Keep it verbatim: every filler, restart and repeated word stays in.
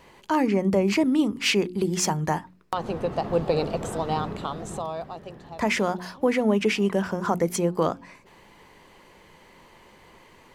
二人的任命是理想的。他说：“我认为这是一个很好的结果。”